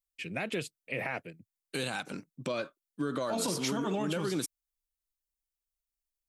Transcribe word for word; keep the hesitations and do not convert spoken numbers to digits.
That just it happened. It happened, but regardless, also Trevor we're, Lawrence we're never was, gonna.